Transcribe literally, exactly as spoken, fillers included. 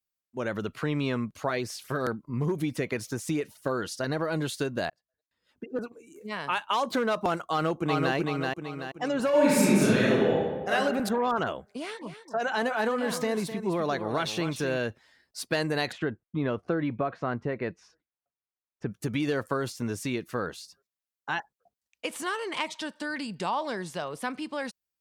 whatever, the premium price for movie tickets to see it first. I never understood that. Because yeah. I, I'll turn up on, on opening on night, opening on night, opening night, and there's always seats available. And I live in Toronto. Yeah. So I, I, I don't yeah, understand these people who are like rushing, rushing to spend an extra, you know, thirty bucks on tickets to, to be there first and to see it first. I, it's not an extra thirty dollars though. Some people are